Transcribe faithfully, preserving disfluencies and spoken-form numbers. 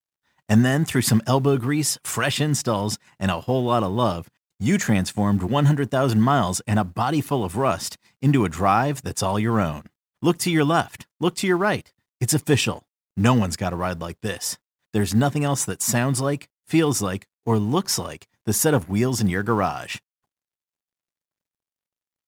And then through some elbow grease, fresh installs, and a whole lot of love, you transformed one hundred thousand miles and a body full of rust into a drive that's all your own. Look to your left. Look to your right. It's official. No one's got a ride like this. There's nothing else that sounds like, feels like, or looks like the set of wheels in your garage.